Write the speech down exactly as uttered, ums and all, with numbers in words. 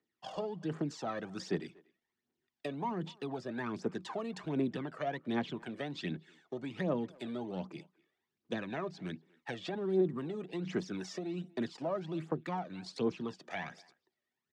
whole different side of the city. In March, it was announced that the twenty twenty Democratic National Convention will be held in Milwaukee. That announcement has generated renewed interest in the city and its largely forgotten socialist past.